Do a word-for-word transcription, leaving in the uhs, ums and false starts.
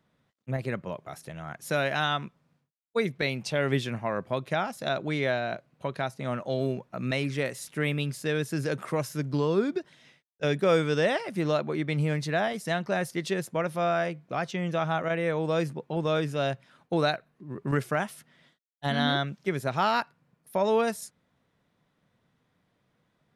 Make it a blockbuster night. So um, we've been TerrorVision Horror Podcast. Uh, we are podcasting on all major streaming services across the globe. So go over there if you like what you've been hearing today. SoundCloud, Stitcher, Spotify, iTunes, iHeartRadio, all those, all those, uh, all that riffraff, and mm-hmm. um, give us a heart, follow us.